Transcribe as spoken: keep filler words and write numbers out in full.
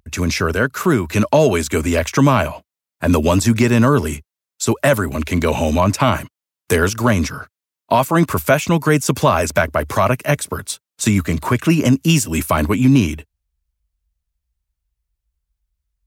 to ensure their crew can always go the extra mile, and the ones who get in early so everyone can go home on time. There's Grainger, offering professional-grade supplies backed by product experts so you can quickly and easily find what you need.